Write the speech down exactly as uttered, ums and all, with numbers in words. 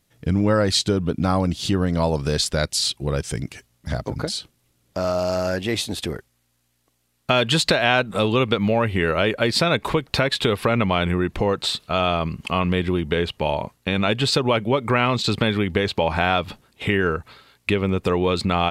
in where I stood, but now in hearing all of this, that's what I think happens. Okay. Uh, Jason Stewart. Uh, just to add a little bit more here, I, I sent a quick text to a friend of mine who reports um, on Major League Baseball, and I just said, like, what grounds does Major League Baseball have here, given that there was not